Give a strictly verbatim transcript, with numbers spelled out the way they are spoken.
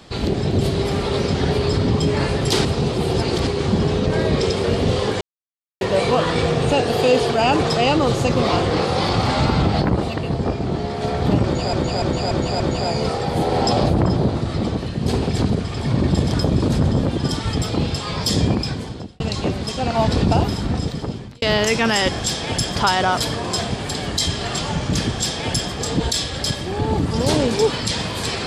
What? Is that the first round, round or the second one? Second. Truck, truck, truck, truck, truck. They're going to hold the car? Yeah, they're going to tie it up. Oh, boy.